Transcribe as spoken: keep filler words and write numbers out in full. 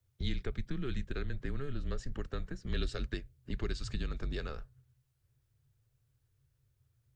Y el capítulo, literalmente uno de los más importantes, me lo salté. Y por eso es que yo no entendía nada.